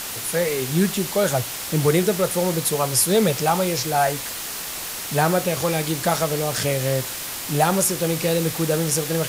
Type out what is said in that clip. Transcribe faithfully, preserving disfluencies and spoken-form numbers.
יוטיוב, כל אחד, הם בונים את הפלטפורמה בצורה מסוימת, למה יש לייק, למה אתה יכול להגיב ככה ולא אחרת, למה סרטונים כאלה מקודמים וסרטונים אחרים,